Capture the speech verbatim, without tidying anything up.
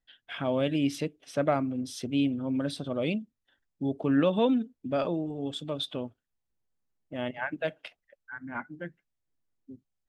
حوالي ست سبع ممثلين هم لسه طالعين، وكلهم بقوا سوبر ستار. يعني عندك يعني عندك